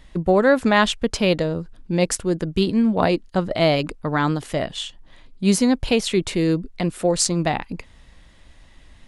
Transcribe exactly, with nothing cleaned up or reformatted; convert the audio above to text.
A border of mashed potato mixed with the beaten white of egg around the fish, using a pastry tube and forcing bag.